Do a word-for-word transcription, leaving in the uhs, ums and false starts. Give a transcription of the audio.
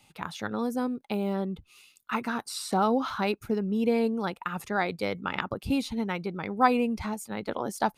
broadcast journalism. And I got so hyped for the meeting. Like after I did my application and I did my writing test and I did all this stuff,